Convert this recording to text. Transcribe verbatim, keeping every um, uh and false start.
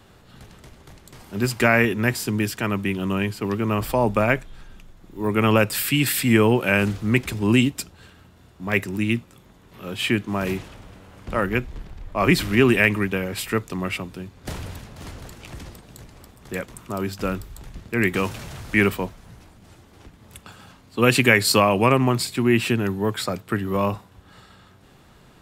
And this guy next to me is kind of being annoying, so we're gonna fall back. We're gonna let Fifio and Mick Lead, Mike Lead, uh, shoot my target. Oh, he's really angry that I stripped him or something. Yep, now he's done. There you go. Beautiful. So as you guys saw, one-on-one situation, it works out pretty well.